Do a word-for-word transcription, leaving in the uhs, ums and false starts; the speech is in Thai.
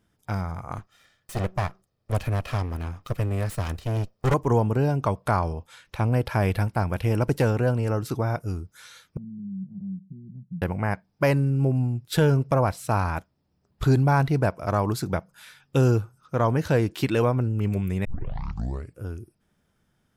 ศิลปะวัฒนธรรมนะก็เป็นนิตยสารที่รวบรวมเรื่องเก่าๆทั้งในไทยทั้งต่างประเทศแล้วไปเจอเรื่องนี้เรารู้สึกว่าเออแต่มากๆเป็นมุมเชิงประวัติศาสตร์พื้นบ้านที่แบบเรารู้สึกแบบเออเราไม่เคยคิดเลยว่ามันมีมุมนี้นะเออ